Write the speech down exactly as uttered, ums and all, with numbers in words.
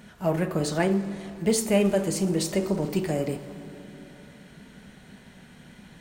Aurreko ez gain, beste hainbat ezinbesteko botika ere.